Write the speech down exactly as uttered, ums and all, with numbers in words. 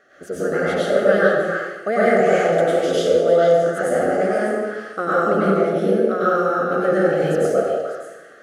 zuhanás során olyan teherbecséség volt az embereken, ami mindenki, ami nagyon nehéz volt.